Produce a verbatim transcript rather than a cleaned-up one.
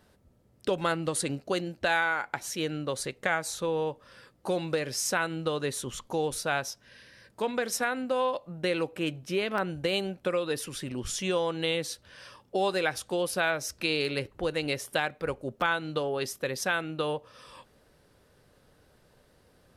tomándose en cuenta, haciéndose caso, conversando de sus cosas, conversando de lo que llevan dentro de sus ilusiones o de las cosas que les pueden estar preocupando o estresando.